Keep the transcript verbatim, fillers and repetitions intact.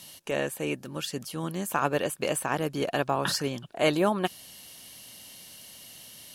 سيد مرشد يونس عبر اس بي اس عربي أربعة وعشرين. اليوم